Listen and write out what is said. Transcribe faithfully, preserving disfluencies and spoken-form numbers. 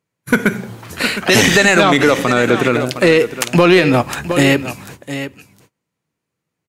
Tienes que tener no, un micrófono del otro lado. Eh, volviendo. volviendo. Eh, eh,